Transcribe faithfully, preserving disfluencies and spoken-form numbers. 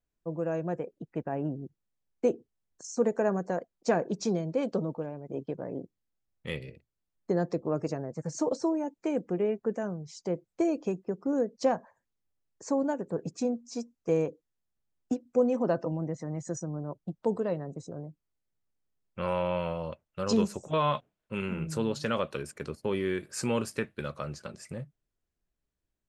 のぐらいまで行けばいい。で、それからまた、じゃあいちねんでどのぐらいまで行けばいい。ええ。ってなっていくわけじゃないですか。そう、そうやってブレイクダウンしてって、結局、じゃあ、そうなるといちにちって一歩二歩だと思うんですよね、進むの。一歩ぐらいなんですよね。ああ、なるほど。そこは、うん、想像してなかったですけど、そういうスモールステップな感じなんですね。